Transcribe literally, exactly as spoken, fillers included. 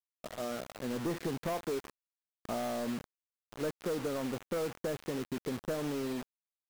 uh, an additional topic. Um, let's say that on the third session, if you can tell me